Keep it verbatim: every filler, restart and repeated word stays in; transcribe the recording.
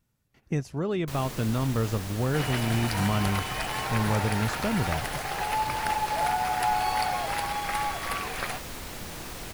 It's really about the numbers of where they need money and where they're going to spend it at.